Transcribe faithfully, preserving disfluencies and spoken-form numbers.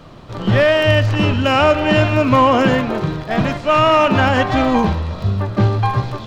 Yes, he loved me in the morning and it's all night too.